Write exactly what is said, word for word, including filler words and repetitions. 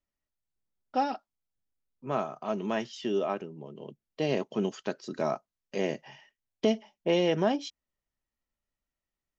が、まあ、あの、毎週あるもので、この二つが、えーで、えー毎週